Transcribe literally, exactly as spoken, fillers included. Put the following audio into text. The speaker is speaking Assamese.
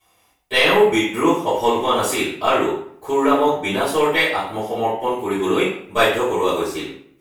তেওঁ বিদ্ৰোহ সফল হোৱা নাছিল আৰু খুৰৰামক বিনা চৰ্তে আত্মসমৰ্পণ কৰিবলৈ বাধ্য কৰোৱা হৈছিল।